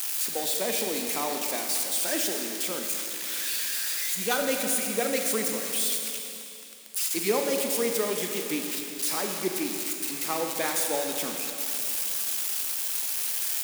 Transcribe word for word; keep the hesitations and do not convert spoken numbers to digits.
especially in college basketball, especially in the tournament. You got to make a, you got to make free throws. If you don't make your free throws, you get beat. It's how you get beat in college basketball in the tournament.